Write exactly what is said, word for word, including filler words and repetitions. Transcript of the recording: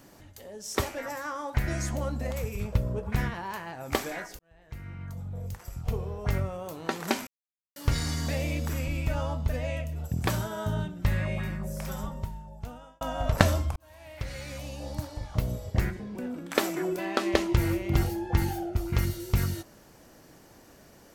Stepping out this one day with my best friend. Oh, baby, oh baby, done made some other play with another man.